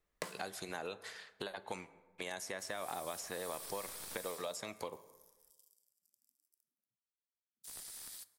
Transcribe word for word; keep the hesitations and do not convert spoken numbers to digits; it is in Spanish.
Al final la comida se hace a, a base de vapor, pero lo hacen por